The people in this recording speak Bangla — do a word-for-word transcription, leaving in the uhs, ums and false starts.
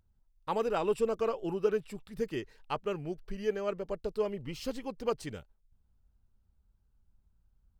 আমাদের আলোচনা করা অনুদানের চুক্তি থেকে আপনার মুখ ফিরিয়ে নেওয়ার ব্যাপারটা তো আমি বিশ্বাসই করতে পারছি না!